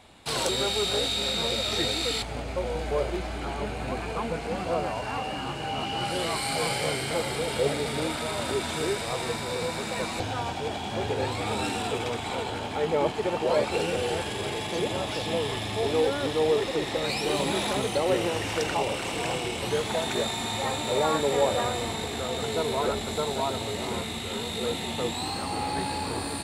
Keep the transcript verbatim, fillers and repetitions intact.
I know, I'm going to go back. You know, you know where the police are? Bellingham State College. Yeah. Along the water. I've done a lot of, I've done a lot of uh,